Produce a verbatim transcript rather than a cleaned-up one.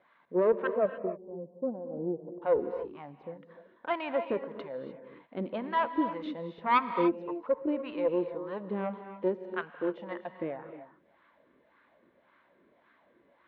Roll for help, please, sooner than you suppose, he answered. I need a secretary, and in that position, Tom Bates will quickly be able to live down this unfortunate affair.